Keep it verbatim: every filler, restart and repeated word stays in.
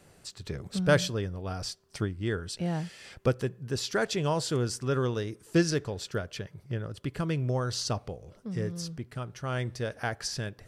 to do, especially mm-hmm. in the last three years. Yeah. But the, the stretching also is literally physical stretching. You know, it's becoming more supple. Mm-hmm. It's become trying to accent